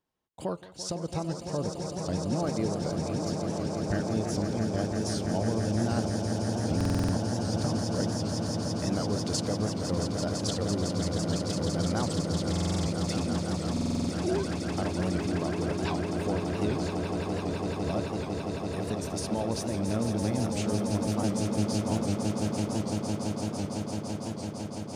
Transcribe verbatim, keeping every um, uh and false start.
Quark subatomic particle. I have no idea what that means. Apparently it's something that is smaller than an atom. Subatomic, right? And that was discovered, so that discovery was made in nineteen, that announcement was made in nineteen. I don't know anything about what a tau quark is, but if it's the smallest thing known to man, I'm sure they're going to find it.